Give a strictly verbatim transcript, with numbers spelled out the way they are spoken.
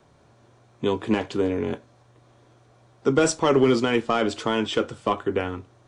you'll connect to the internet. The best part of Windows ninety-five is trying to shut the fucker down.